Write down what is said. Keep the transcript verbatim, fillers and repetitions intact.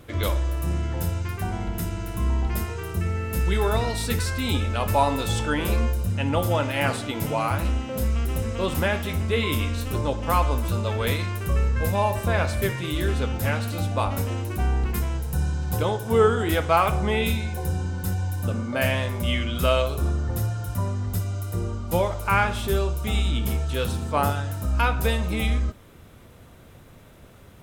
ago. We were all sixteen up on the screen, and no one asking why. Those magic days with no problems in the way. Oh, how fast fifty years have passed us by. Don't worry about me, the man you love, for I shall be just fine. I've been here